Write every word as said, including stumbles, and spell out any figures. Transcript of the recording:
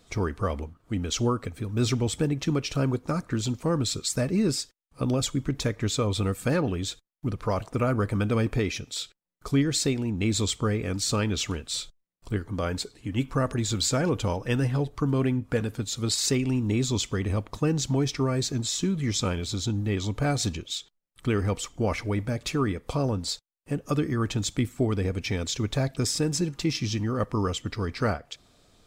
Tory problem. We miss work and feel miserable spending too much time with doctors and pharmacists. That is, unless we protect ourselves and our families with a product that I recommend to my patients. Xlear Saline Nasal Spray and Sinus Rinse. Xlear combines the unique properties of xylitol and the health-promoting benefits of a saline nasal spray to help cleanse, moisturize, and soothe your sinuses and nasal passages. Xlear helps wash away bacteria, pollens, and other irritants before they have a chance to attack the sensitive tissues in your upper respiratory tract.